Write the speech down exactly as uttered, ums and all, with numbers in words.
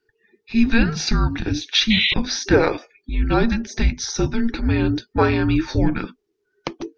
He then served as Chief of Staff, United States Southern Command, Miami, Florida.